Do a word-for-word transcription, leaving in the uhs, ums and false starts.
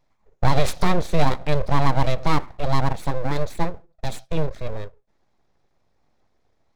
La distància entre la veritat i la versemblança és ínfima.